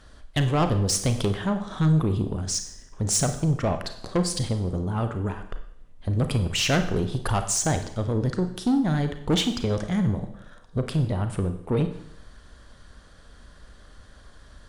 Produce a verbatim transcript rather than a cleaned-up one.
And Robin was thinking how hungry he was when something dropped close to him with a loud rap, and looking up sharply, he caught sight of a little keen-eyed, bushy-tailed animal looking down from a great